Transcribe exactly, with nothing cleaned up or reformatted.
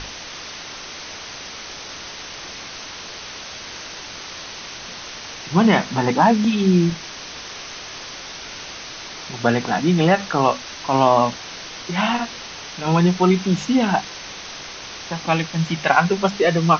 Cuman ya balik lagi. Balik lagi ngeliat kalau kalau ya namanya politisi ya setiap kali pencitraan tuh pasti ada mak